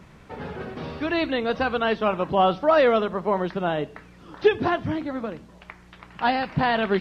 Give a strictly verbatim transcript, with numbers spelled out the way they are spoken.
Good evening. Let's have a nice round of applause for all your other performers tonight. Jim, Pat, Frank, everybody. I have Pat every